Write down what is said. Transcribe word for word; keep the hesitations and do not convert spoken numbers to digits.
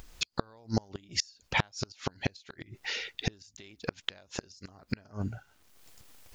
Earl Malise passes from history; his date of death is not known.